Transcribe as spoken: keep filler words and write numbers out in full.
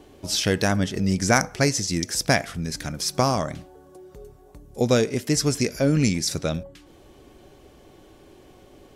show damage in the exact places you'd expect from this kind of sparring. Although if this was the only use for them,